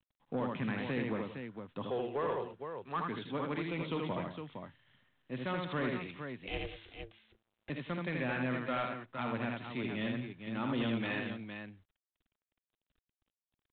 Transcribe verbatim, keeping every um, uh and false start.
Or can I say with the whole world? Marcus, what, what do you think so far? So far, It sounds crazy. It's, it's, it's something that I never thought I would have to see again. You know, I'm a young man.